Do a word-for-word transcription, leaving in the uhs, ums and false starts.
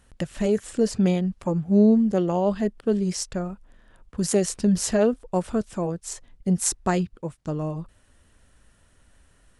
The faithless man from whom the law had released her possessed himself of her thoughts in spite of the law.